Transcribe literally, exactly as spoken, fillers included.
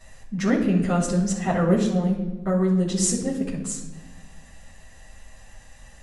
Drinking customs had originally a religious significance.